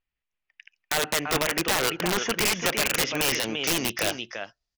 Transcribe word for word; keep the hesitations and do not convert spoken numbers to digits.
El pentobarbital no s'utilitza per res més en clínica.